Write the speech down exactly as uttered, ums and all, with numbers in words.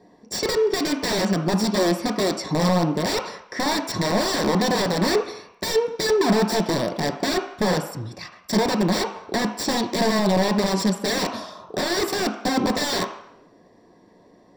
치름들에 따라서 무지개의 색을 저었는데요. 그 저의 오더라고는 땡땡 무지개라고 불렀습니다. 자, 여러분은 오칠일오라고 하셨어요. 어디서 누구다